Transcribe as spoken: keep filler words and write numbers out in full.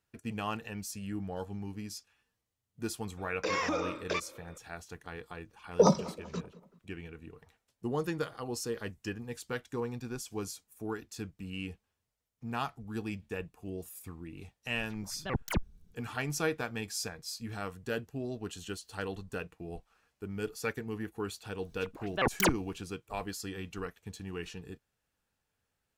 like the non-M C U Marvel movies, this one's right up the alley. It is fantastic. I, I highly suggest giving it giving it a viewing. The one thing that I will say I didn't expect going into this was for it to be not really Deadpool three. And in hindsight, that makes sense. You have Deadpool, which is just titled Deadpool. The mid- second movie, of course, titled Deadpool two, which is a, obviously a direct continuation. It